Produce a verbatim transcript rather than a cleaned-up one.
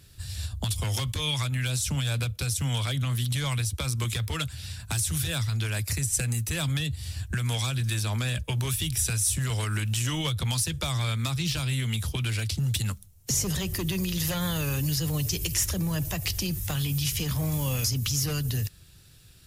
Entre report, annulation et adaptation aux règles en vigueur, l'espace Bocapol a souffert de la crise sanitaire, mais le moral est désormais au beau fixe, assure le duo, à commencer par Marie Jarry au micro de Jacqueline Pinot. C'est vrai que deux mille vingt, euh, nous avons été extrêmement impactés par les différents euh, épisodes